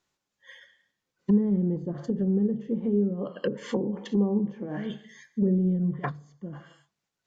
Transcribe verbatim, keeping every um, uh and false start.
The name is that of a military hero at Fort Moultrie, William Gasper.